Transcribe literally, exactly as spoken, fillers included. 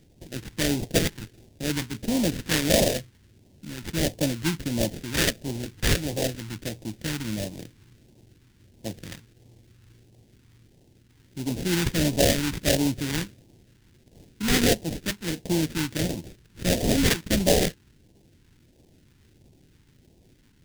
it stays surface. Where the bitumen stay low, it's not going to do too much to that, so it's still hard to detect the sodium level. Okay. You can see this in a volume study here. You might have to skip it two or three times. So remember to come back